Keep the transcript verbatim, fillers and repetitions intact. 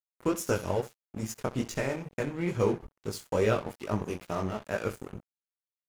Kurz darauf ließ Kapitän Henry Hope das Feuer auf die Amerikaner eröffnen.